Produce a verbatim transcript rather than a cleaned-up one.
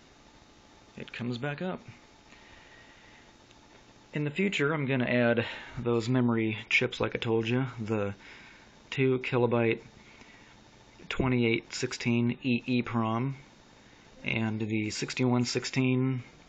it comes back up. In the future, I'm going to add those memory chips like I told you, the two kilobyte twenty-eight sixteen E E PROM and the sixty-one sixteen